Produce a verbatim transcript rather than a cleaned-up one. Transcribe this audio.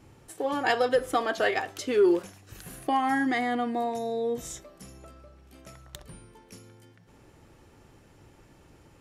This one, I loved it so much I got two farm animals.